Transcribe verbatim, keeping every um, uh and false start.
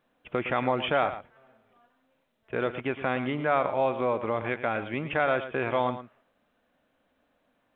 تا کمال شهر. ترافیک سنگین در آزاد راه قزوین کرج تهران